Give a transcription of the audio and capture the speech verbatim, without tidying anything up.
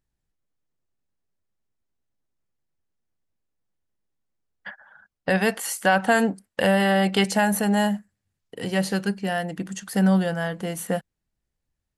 Evet, zaten e, geçen sene yaşadık yani bir buçuk sene oluyor neredeyse.